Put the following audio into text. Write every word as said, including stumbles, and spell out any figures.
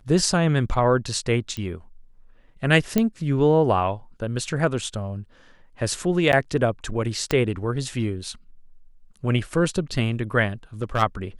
This I am empowered to state to you, and I think you will allow that Mister Heatherstone has fully acted up to what he stated were his views when he first obtained a grant of the property.